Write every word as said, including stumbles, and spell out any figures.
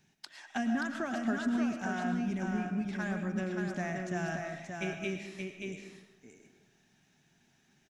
Uh, not for us uh, personally. For us personally. Um, you know, we, we, we kind of are those that, uh, that uh, if, if, if